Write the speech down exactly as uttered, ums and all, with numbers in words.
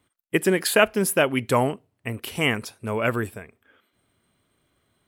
It's an acceptance that we don't and can't know everything.